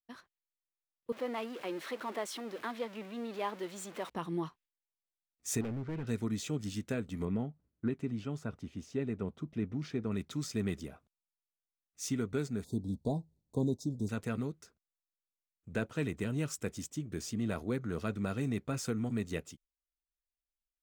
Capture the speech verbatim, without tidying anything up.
OpenAI a une fréquentation de un virgule huit milliard de visiteurs par mois. C'est la nouvelle révolution digitale du moment, l'intelligence artificielle est dans toutes les bouches et dans les tous les médias. Si le buzz ne faiblit pas, qu'en est-il des internautes ? D'après les dernières statistiques de SimilarWeb, le raz-de-marée n'est pas seulement médiatique.